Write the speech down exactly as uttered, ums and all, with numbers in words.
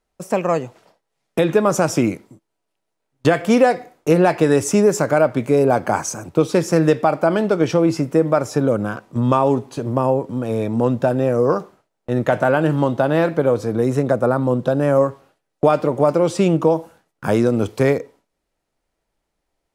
Está el rollo. El tema es así. Shakira es la que decide sacar a Piqué de la casa. Entonces el departamento que yo visité en Barcelona, Maurt, Maurt, eh, Montaner, en catalán es Montaner, pero se le dice en catalán Montaner, cuatrocientos cuarenta y cinco, ahí donde usted